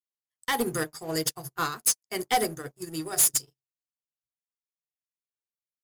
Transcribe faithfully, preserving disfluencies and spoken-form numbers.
Edinburgh College of Art and Edinburgh University.